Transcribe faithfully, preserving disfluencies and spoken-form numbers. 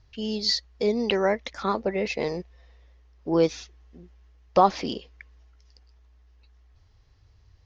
She's in direct competition with Buffy.